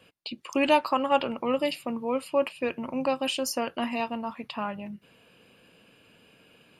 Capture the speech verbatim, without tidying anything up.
Die Brüder Konrad und Ulrich von Wolfurt führten ungarische Söldnerheere nach Italien.